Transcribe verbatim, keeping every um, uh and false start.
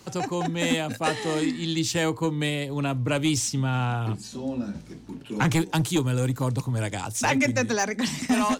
con me, ha fatto il liceo con me, una bravissima persona che purtroppo anche anch'io me lo ricordo come ragazza, anche quindi, te te la ricordi, però